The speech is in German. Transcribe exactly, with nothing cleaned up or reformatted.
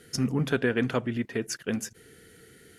unter der Rentabilitätsgrenze.